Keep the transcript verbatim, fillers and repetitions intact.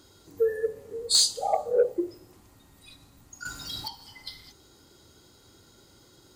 Stop it.